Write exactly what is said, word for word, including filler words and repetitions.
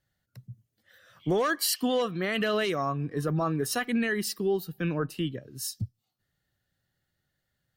Lawrence School of Mandaluyong is among the secondary schools within Ortigas.